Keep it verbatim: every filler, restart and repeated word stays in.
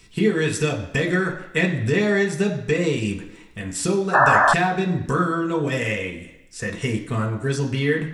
Here is the beggar, and there is the babe, and so let the cabin burn away, said Hacon Grizzlebeard.